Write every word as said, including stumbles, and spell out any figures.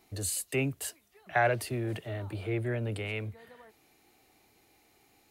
distinct attitude and behavior in the game